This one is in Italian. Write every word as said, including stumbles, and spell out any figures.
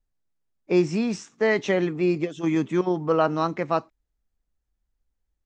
Esiste, c'è il video su YouTube, l'hanno anche fatto